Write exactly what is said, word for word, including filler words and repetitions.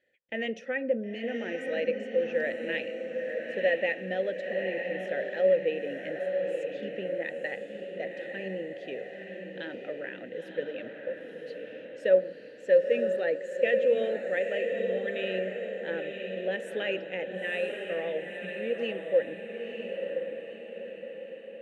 And then trying to minimize light exposure at night so that that melatonin can start elevating and s- keeping that, that, that timing cue um, around is really important. So, so things like schedule, bright light in the morning, um, less light at night are all really important